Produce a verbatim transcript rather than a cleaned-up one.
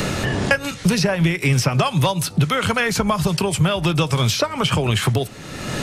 En we zijn weer in Zaandam, want de burgemeester mag dan trots melden dat er een samenscholingsverbod